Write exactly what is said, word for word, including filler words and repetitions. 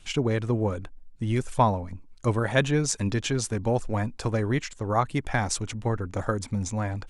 away to the wood, the youth following. Over hedges and ditches they both went till they reached the rocky pass which bordered the herdsman's land.